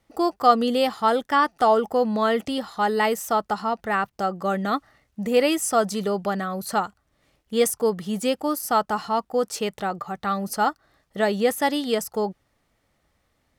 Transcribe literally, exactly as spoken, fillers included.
रङको कमीले हल्का तौलको मल्टिहललाई सतह प्राप्त गर्न धेरै सजिलो बनाउँछ, यसको भिजेको सतहको क्षेत्र घटाउँछ र यसरी यसको